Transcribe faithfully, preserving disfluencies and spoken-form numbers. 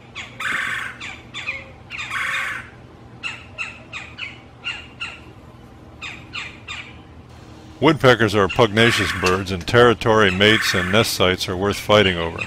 Woodpeckers are pugnacious birds, and territory, mates, and nest sites are worth fighting over.